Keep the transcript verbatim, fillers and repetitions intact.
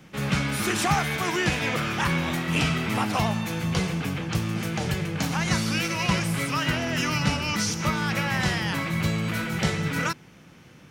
Сейчас мы выпьем и потом. А я клянусь своею шпагой.